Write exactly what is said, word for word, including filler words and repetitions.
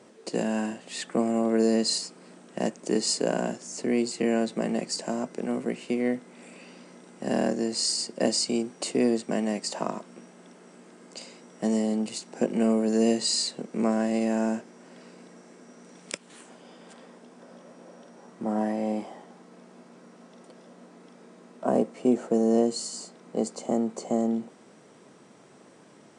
Uh, just going over this at this uh, three zero is my next hop, and over here uh, this S E two is my next hop, and then just putting over this my uh, my I P for this is ten ten